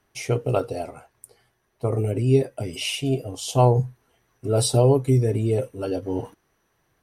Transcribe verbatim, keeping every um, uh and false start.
Xopa la terra, tornaria a eixir el sol i la saó cridaria la llavor.